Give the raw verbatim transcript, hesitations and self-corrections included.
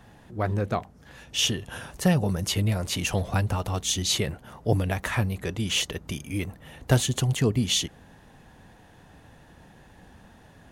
玩得到。是在我们前两集从环岛到支线，我们来看一个历史的底蕴，但是终究历史